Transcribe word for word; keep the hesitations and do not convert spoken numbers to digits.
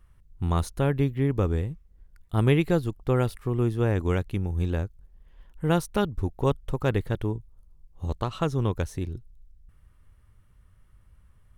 Master ডিগ্ৰীৰ বাবে America যুক্তৰাষ্ট্ৰলৈ যোৱা এগৰাকী মহিলাক ৰাস্তাত ভোকত থকা দেখাটো হতাশাজনক আছিল।